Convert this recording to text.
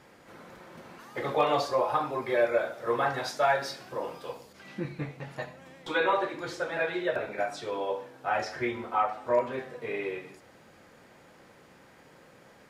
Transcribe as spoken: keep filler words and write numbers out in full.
Ecco qua il nostro hamburger Romagna Styles pronto. Sulle note di questa meraviglia ringrazio Ice Cream Art Project e